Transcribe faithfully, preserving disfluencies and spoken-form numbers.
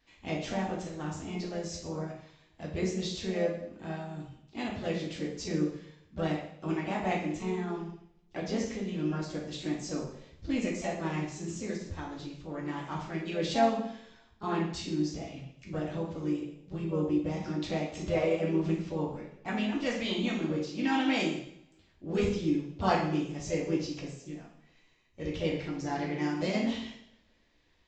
had traveled to Los Angeles for a business trip uh, and a pleasure trip too. But when I got back in town, I just couldn't even muster up the strength. So please accept my sincerest apology for not offering you a show on Tuesday. But hopefully we will be back on track today and moving forward. I mean, I'm just being human with you, you know what I mean? With you, pardon me, I said with you because, you know, the Decatur comes out every now and then.